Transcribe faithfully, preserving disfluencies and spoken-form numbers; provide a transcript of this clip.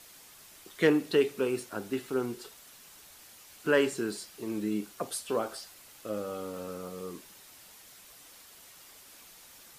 can take place at different places in the abstract uh,